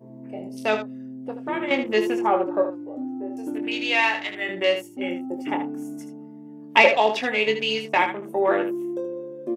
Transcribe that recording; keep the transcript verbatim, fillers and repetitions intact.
Okay, so the front end, this is how the post looks. This is the media, and then this is the text. I alternated these back and forth